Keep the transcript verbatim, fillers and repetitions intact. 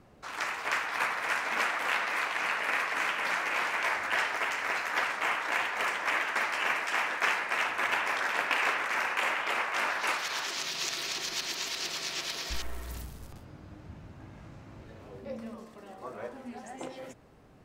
Molt bé.